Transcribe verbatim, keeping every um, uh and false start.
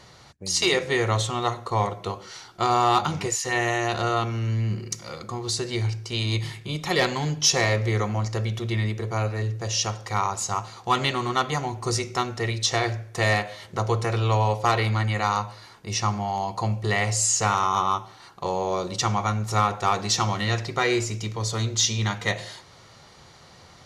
Sì, è Quindi, vero, sono d'accordo. Uh, anche mm, se, um, eh, come posso dirti, in Italia non c'è, è vero, molta abitudine di preparare il pesce a casa, o almeno non abbiamo così tante ricette da poterlo fare in maniera, diciamo, complessa o, diciamo, avanzata. Diciamo, negli altri paesi, tipo so in Cina, che